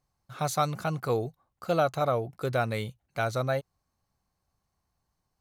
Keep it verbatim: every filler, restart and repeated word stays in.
हासान खानखौ खोलाथाराव गोदानै दाजानाय